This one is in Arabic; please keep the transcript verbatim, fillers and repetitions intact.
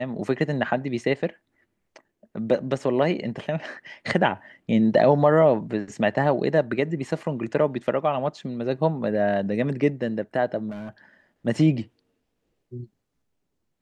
فاهم؟ وفكرة إن حد بيسافر ب... بس والله أنت فاهم خدعة. يعني ده أول مرة ب- سمعتها، وإيه ده بجد بيسافروا إنجلترا وبيتفرجوا على ماتش من مزاجهم؟ ده ده جامد جدا ده بتاع. طب ما ما تيجي.